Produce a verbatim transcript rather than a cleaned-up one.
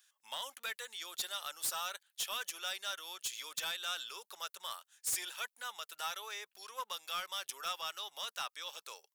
Mountbatten યોજના અનુસાર છ જુલાઈના રોજ યોજાયેલા લોકમતમાં સિલહટના મતદારોએ પૂર્વ બંગાળમાં જોડાવાનો મત આપ્યો હતો.